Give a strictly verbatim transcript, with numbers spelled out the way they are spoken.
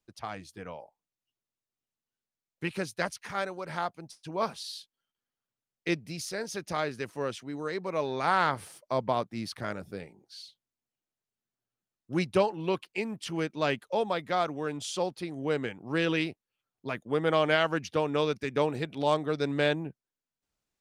it all. Because that's kind of what happened to us. It desensitized it for us. We were able to laugh about these kind of things. We don't look into it like, oh my God, we're insulting women. Really? Like women on average don't know that they don't hit longer than men?